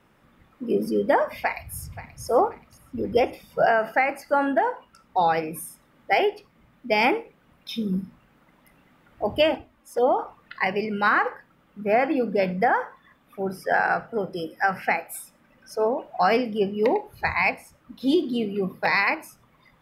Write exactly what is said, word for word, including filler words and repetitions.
gives you the fats. So you get uh, fats from the oils, right? Then ghee. Okay, so I will mark where you get the foods, uh, protein, uh, fats. So oil give you fats, ghee give you fats,